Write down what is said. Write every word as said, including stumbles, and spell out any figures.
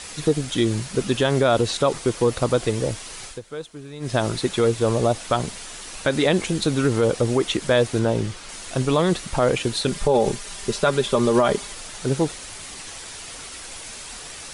fifth of June that the jangada stopped before Tabatinga, the first Brazilian town situated on the left bank, at the entrance of the river of which it bears the name, and belonging to the parish of Saint Paul, established on the right, a little